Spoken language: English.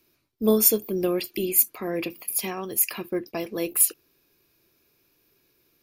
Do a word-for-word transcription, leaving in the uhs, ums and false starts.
Most of the northeast part of the town is covered by lakes.